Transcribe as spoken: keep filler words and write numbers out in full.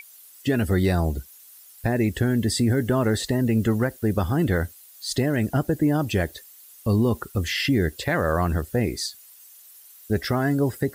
Jennifer yelled. Patty turned to see her daughter standing directly behind her, staring up at the object, a look of sheer terror on her face. The triangle fixed